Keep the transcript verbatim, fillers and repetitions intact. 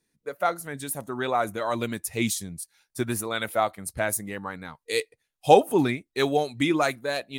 the Falcons fans just have to realize there are limitations to this Atlanta Falcons passing game right now. It hopefully it won't be like that, you